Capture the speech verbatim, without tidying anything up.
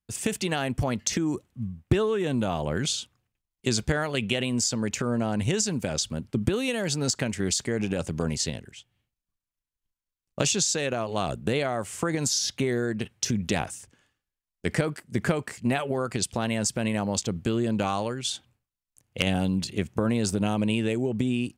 fifty-nine point two billion dollars, is apparently getting some return on his investment. The billionaires in this country are scared to death of Bernie Sanders. Let's just say it out loud. They are friggin' scared to death. The Koch, the Koch network is planning on spending almost a billion dollars. And if Bernie is the nominee, they will be